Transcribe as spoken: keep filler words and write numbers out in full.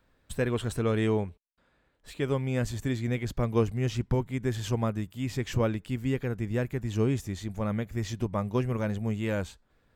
Στέργος Καστελορίου. Σχεδόν μία στις τρεις γυναίκες παγκοσμίως υπόκειται σε σωματική ή σεξουαλική βία κατά τη διάρκεια της ζωής της, σύμφωνα με έκθεση του Παγκόσμιου Οργανισμού Υγείας.